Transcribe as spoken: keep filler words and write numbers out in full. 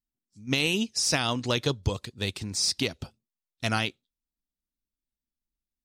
may sound like a book they can skip. And I